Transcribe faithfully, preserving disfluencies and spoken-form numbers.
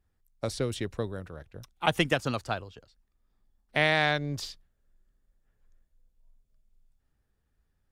associate program director. I think that's enough titles, yes. And